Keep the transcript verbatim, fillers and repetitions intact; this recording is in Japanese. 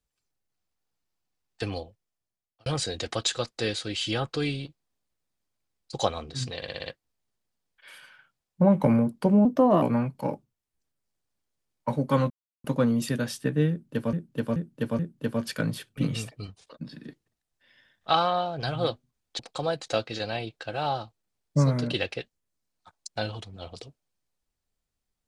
でも、あれなんですね、デパ地下ってそういう日雇いとかなんですね。なんかもともとは、なんか、他のとこに店出してで、デパ、デパ、デパ、デパ地下に出うんう品してるんうん。感じで。ああ、なるほど。ちょっと構えてたわけじゃないから、そのはい。時だけ。なるほど、なるほど。